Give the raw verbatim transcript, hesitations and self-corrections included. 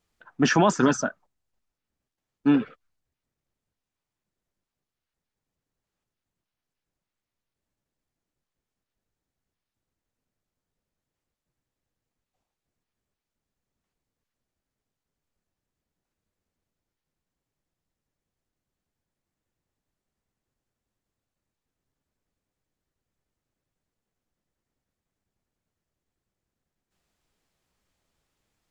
مش في مصر بس. مم.